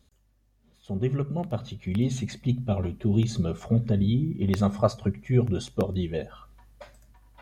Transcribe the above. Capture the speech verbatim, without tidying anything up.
Son développement particulier s'explique par le tourisme frontalier et les infrastructures de sports d'hiver.